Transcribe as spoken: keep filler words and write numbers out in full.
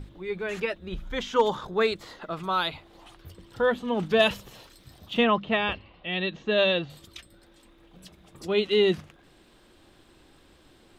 we are going to get the official weight of my personal best channel cat, and it says weight is